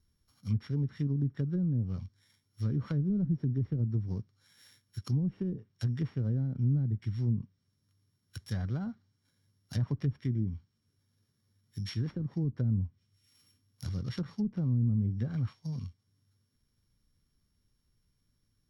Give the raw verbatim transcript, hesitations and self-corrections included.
המצרים התחילו להתקדם מעבר, והיו חייבים להכניס את גשר הדוברות. וכמו שהגשר היה נע לכיוון התעלה, היה חוטף כלים. ובשביל זה שלחו אותנו. אבל לא שלחו אותנו עם המידע הנכון.